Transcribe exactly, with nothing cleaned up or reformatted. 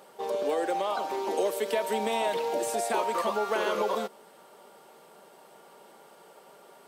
Word them up. Orphic every man. This is how we come around when we